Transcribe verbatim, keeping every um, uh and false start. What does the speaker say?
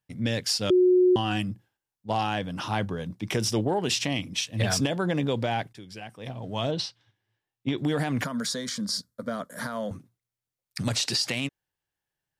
mix of online, live, and hybrid, because the world has changed and yeah. it's never going to go back to exactly how it was. We were having conversations about how much disdain